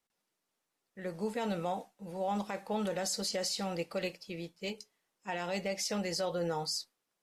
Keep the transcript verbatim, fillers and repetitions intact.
Le Gouvernement vous rendra compte de l'association des collectivités à la rédaction des ordonnances.